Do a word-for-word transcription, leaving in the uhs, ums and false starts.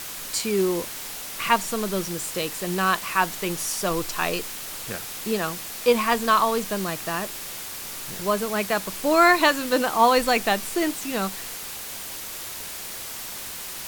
to have some of those mistakes and not have things so tight. Yeah. You know, it has not always been like that. Yeah. It wasn't like that before. Hasn't been always like that since, you know.